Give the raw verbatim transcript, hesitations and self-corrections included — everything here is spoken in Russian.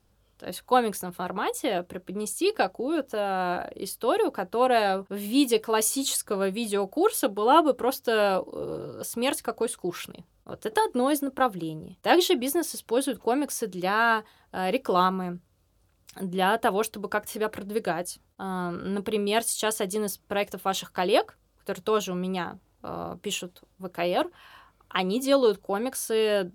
То есть в комиксном формате преподнести какую-то историю, которая в виде классического видеокурса была бы просто э, смерть какой скучной. Вот это одно из направлений. Также бизнес использует комиксы для э, рекламы, для того, чтобы как-то себя продвигать. Э, например, сейчас один из проектов ваших коллег, который тоже у меня э, пишут в вэ ка эр, они делают комиксы